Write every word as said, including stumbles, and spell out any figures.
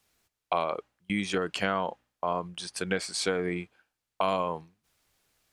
uh, use your account um, just to necessarily um,